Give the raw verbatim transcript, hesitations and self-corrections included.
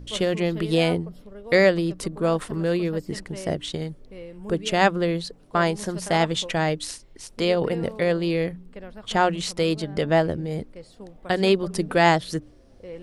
Children began early to grow familiar with this conception, but travelers find some savage tribes still in the earlier childish stage of development, unable to grasp the